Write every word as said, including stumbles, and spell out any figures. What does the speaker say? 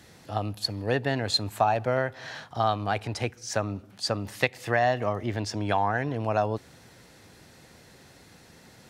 Um, some ribbon or some fiber. Um, I can take some, some thick thread or even some yarn, and what I will